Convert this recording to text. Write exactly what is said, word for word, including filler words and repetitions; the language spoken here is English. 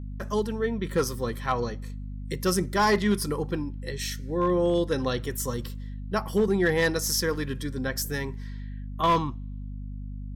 Elden Ring because of like how like it doesn't guide you. It's an open-ish world, and like it's like not holding your hand necessarily to do the next thing. Um,